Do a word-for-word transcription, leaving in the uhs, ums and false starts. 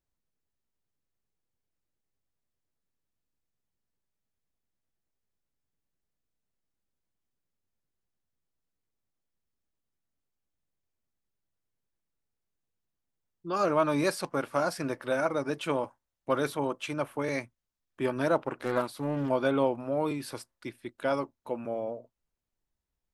No, hermano, y es súper fácil de crearla. De hecho, por eso China fue pionera porque lanzó un modelo muy sofistificado como